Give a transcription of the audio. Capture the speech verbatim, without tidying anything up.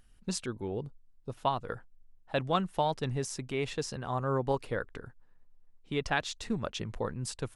Mister Gould, the father, had one fault in his sagacious and honorable character. He attached too much importance to